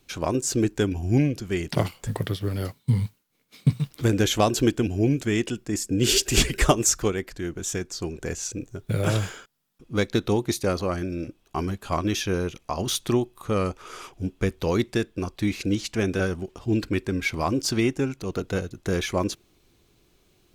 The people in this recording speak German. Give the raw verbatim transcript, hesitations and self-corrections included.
Schwanz mit dem Hund wedelt. Ach, um Gottes Willen, ja. Hm. Wenn der Schwanz mit dem Hund wedelt, ist nicht die ganz korrekte Übersetzung dessen. Ja. Wag the Dog ist ja so ein amerikanischer Ausdruck äh, und bedeutet natürlich nicht, wenn der Hund mit dem Schwanz wedelt oder der, der Schwanz